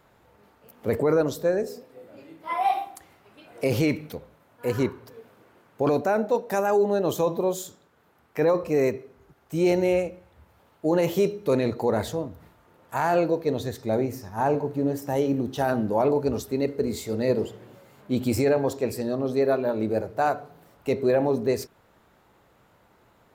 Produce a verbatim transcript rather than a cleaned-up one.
¿Recuerdan ustedes? Egipto, Egipto. Por lo tanto, cada uno de nosotros creo que tiene un Egipto en el corazón, algo que nos esclaviza, algo que uno está ahí luchando, algo que nos tiene prisioneros, y quisiéramos que el Señor nos diera la libertad, que pudiéramos descansar